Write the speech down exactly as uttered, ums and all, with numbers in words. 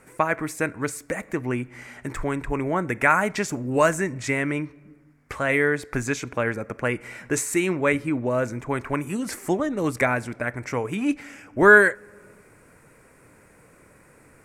five percent respectively in twenty twenty-one. The guy just wasn't jamming players, position players at the plate the same way he was in twenty twenty. He was fooling those guys with that control. He were